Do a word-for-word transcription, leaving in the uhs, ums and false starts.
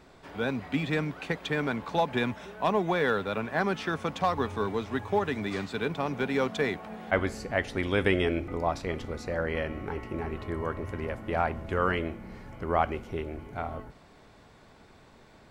then beat him, kicked him, and clubbed him, unaware that an amateur photographer was recording the incident on videotape. I was actually living in the Los Angeles area in nineteen ninety-two, working for the F B I during the Rodney King uh,